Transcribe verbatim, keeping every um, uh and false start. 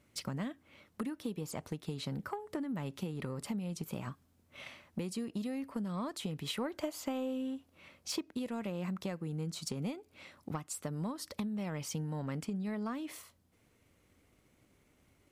치거나 무료 케이비에스 애플리케이션 콩 또는 마이케이로 참여해 주세요. 매주 일요일 코너 지엠피 Short Essay 십일월에 함께하고 있는 주제는 What's the most embarrassing moment in your life?